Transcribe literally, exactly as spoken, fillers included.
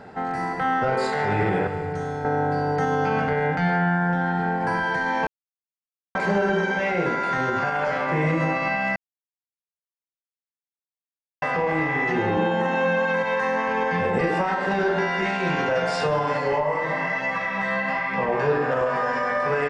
That's clear. I could make it happy for you, and if I could be that someone, I would not play